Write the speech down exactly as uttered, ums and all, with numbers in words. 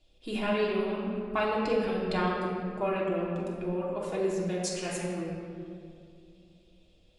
He hurried on, piloting her down the corridor to the door of Elizabeth's dressing room.